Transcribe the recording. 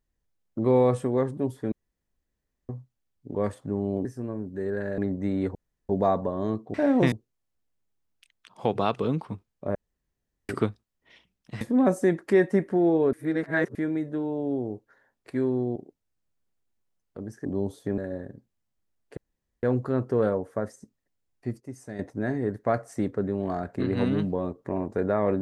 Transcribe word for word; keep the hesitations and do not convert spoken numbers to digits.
Gosto, eu gosto de um filme. Gosto de um. Esse o nome dele é de roubar banco. É um Roubar banco? Fico- filme assim, porque tipo, vira aquele filme do. Que o. Eu me esqueci de um filme. É, que é um cantor, é o fifty Cent, né? Ele participa de um lá, que ele rouba um Uhum. banco. Pronto, é da hora.